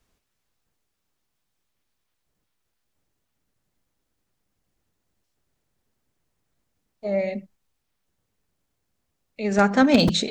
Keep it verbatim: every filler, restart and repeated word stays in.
É, exatamente.